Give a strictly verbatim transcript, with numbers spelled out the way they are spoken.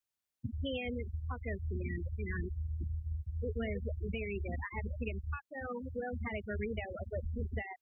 pan taco stand, and it was very good. I had a chicken taco. Will had a burrito, of which he said